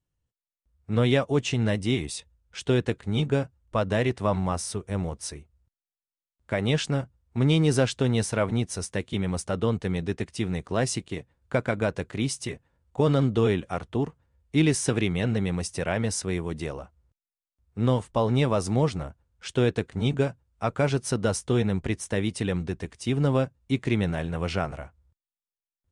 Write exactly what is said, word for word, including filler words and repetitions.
Но я очень надеюсь, что эта книга подарит вам массу эмоций. Конечно, мне ни за что не сравниться с такими мастодонтами детективной классики, как Агата Кристи, Конан Дойль, Артур, или с современными мастерами своего дела. Но вполне возможно, что эта книга окажется достойным представителем детективного и криминального жанра.